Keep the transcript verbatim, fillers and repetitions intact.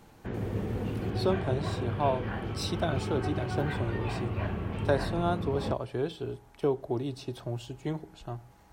孙鹏喜好漆弹射击等生存游戏，在孙安佐小学时就鼓励其从事军火商。